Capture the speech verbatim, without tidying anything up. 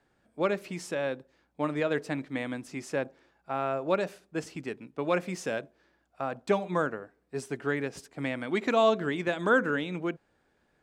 What if he said, one of the other Ten Commandments, he said, uh, what if, this he didn't, but what if he said, uh, don't murder is the greatest commandment? We could all agree that murdering would